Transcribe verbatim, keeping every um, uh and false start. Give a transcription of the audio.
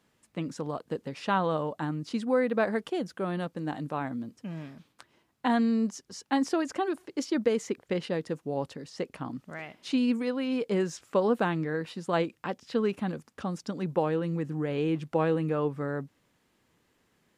thinks a lot that they're shallow, and she's worried about her kids growing up in that environment. Mm. And and so it's kind of, it's your basic fish out of water sitcom. Right. She really is full of anger. She's like actually kind of constantly boiling with rage, boiling over.